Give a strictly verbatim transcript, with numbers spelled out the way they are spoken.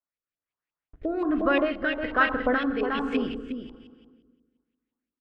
हून बड़े घट घट पढ़ांदे सी